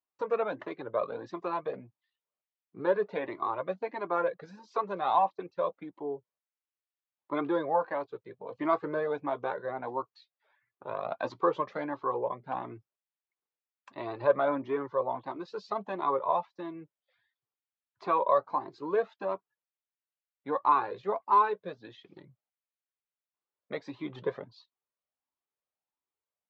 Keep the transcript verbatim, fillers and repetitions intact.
something I've been thinking about lately, something I've been meditating on. I've been thinking about it because this is something I often tell people when I'm doing workouts with people. If you're not familiar with my background, I worked uh, as a personal trainer for a long time and had my own gym for a long time. This is something I would often tell our clients. Lift up your eyes. Your eye positioning makes a huge difference.